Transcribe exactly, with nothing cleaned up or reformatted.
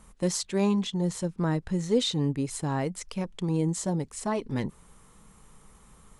The strangeness of my position besides kept me in some excitement.